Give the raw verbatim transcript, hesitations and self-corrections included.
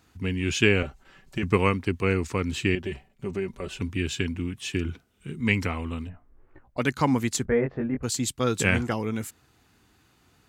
men jo ser det berømte brev fra den sjette november, som bliver sendt ud til minkavlerne. Og det kommer vi tilbage til, lige præcis brevet til ja. minkavlerne.